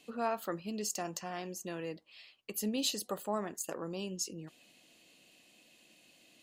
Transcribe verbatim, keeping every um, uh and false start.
Guha from Hindustan Times noted, "It's Amisha's performance that remains in your